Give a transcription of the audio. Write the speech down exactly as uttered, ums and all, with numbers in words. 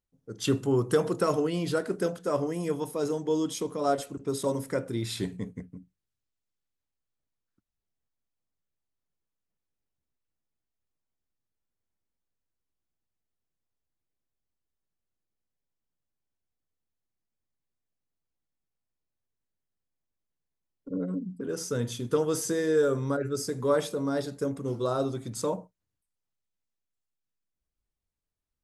Tipo, o tempo tá ruim, já que o tempo tá ruim, eu vou fazer um bolo de chocolate pro pessoal não ficar triste. Ah, interessante. Então você, mas você gosta mais de tempo nublado do que de sol?